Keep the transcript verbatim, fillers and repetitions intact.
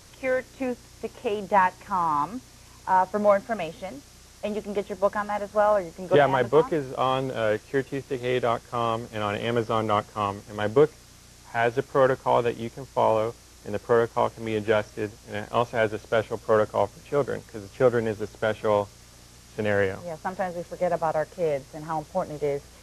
cure tooth decay dot com uh, for more information. And you can get your book on that as well, or you can go yeah, to Amazon? Yeah, my book is on uh, cure tooth decay dot com and on amazon dot com. And my book has a protocol that you can follow, and the protocol can be adjusted. And it also has a special protocol for children, because children is a special scenario. Yeah, sometimes we forget about our kids and how important it is.